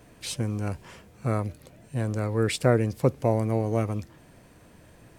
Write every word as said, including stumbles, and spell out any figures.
and uh, um, and uh, we're starting football in oh eleven.